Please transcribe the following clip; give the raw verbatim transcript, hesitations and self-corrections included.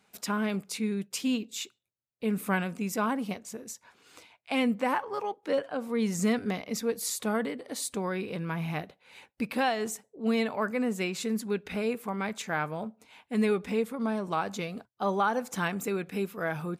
time to teach in front of these audiences. And that little bit of resentment is what started a story in my head. Because when organizations would pay for my travel and they would pay for my lodging, a lot of times they would pay for a hotel